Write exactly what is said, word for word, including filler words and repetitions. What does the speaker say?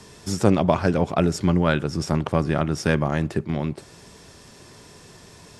Das ist dann aber halt auch alles manuell. Das ist dann quasi alles selber eintippen und